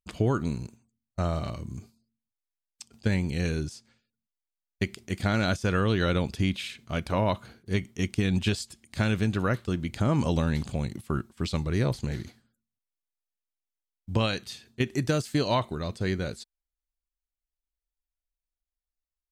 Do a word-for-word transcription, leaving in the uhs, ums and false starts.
important um, thing is it, it kind of, I said earlier, I don't teach, I talk. It, it can just kind of indirectly become a learning point for, for somebody else, maybe. But it, it does feel awkward. I'll tell you that.